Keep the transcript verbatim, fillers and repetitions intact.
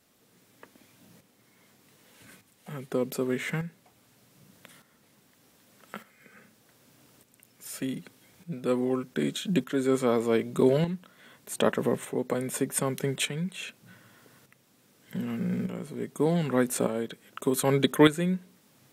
and the observation, see the voltage decreases as I go on. It started for four point six something change, and as we go on right side it goes on decreasing.